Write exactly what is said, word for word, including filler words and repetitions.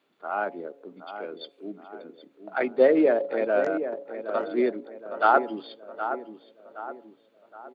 políticas públicas. A ideia era trazer dados, dados, dados